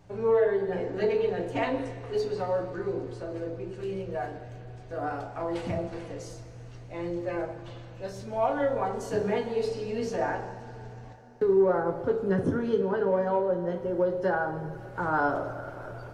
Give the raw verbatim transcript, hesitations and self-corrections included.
We were in a, living in a tent. This was our room, so they would be cleaning the, the, our tent with this. And uh, the smaller ones, the men used to use that to uh, put in a three in one oil, and then they would um, uh,